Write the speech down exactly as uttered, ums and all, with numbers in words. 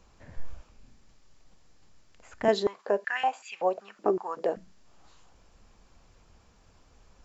скажи какая сегодня погода